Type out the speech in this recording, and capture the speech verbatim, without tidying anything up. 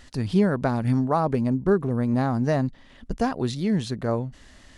to hear about him robbing and burglaring now and then, but that was years ago.